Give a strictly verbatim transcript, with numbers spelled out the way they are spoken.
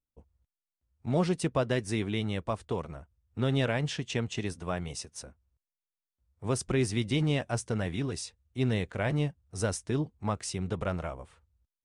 Можете подать заявление повторно, но не раньше, чем через два месяца. Воспроизведение остановилось, и на экране застыл Максим Добронравов.